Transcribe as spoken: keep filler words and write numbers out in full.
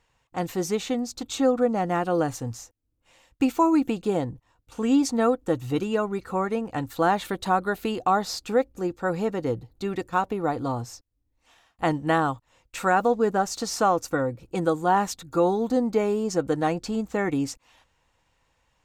and physicians to children and adolescents. Before we begin, please note that video recording and flash photography are strictly prohibited due to copyright laws. And now, travel with us to Salzburg in the last golden days of the nineteen thirties